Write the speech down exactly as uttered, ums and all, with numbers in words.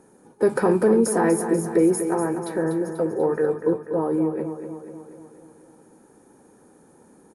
The company size is based on terms of order, book value, and